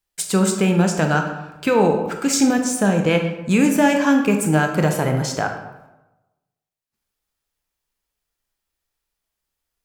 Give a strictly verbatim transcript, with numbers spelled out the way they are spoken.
主張していましたが、今日福島地裁で有罪判決が下されました。